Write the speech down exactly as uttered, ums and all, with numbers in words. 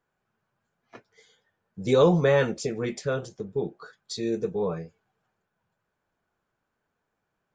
The old man returned the book to the boy.